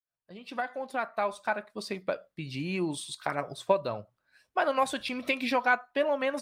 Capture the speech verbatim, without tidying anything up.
A gente vai contratar os caras que você pediu, os, os caras, os fodão. Mas no nosso time tem que jogar pelo menos